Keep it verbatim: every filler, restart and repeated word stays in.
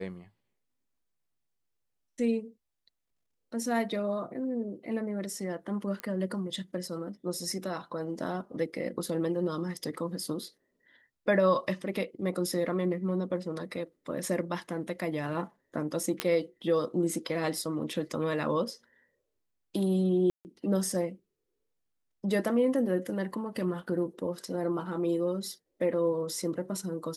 pandemia. Sí, o sea, yo en, en la universidad tampoco es que hable con muchas personas. No sé si te das cuenta de que usualmente nada más estoy con Jesús, pero es porque me considero a mí misma una persona que puede ser bastante callada, tanto así que yo ni siquiera alzo mucho el tono de la voz. Y no sé, yo también intenté tener como que más grupos, tener más amigos, pero siempre pasaban cosas.